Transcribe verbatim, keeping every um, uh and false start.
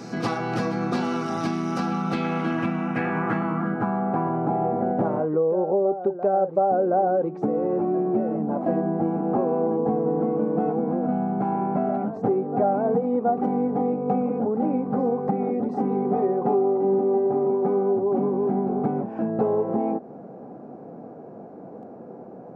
Τα λόγω του καβαλάρι ξέρει ένα αφεντικό. Στη καλύβα τη δική μου νοικοκύρης είμαι εγώ.